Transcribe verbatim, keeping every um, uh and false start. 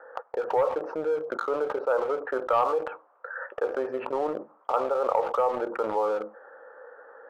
Der Vorsitzende begründete seinen Rücktritt damit, dass er sich nun anderen Aufgaben widmen wolle.